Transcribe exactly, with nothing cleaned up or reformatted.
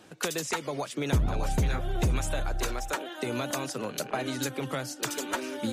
I couldn't say, but watch me now, now watch me now. Doing my step, I do my step, doing my dance, and all the baddies looking pressed.